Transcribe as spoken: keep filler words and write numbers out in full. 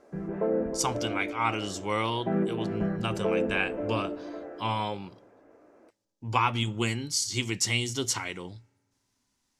something like out of this world. It was nothing like that. But um, Bobby wins. He retains the title.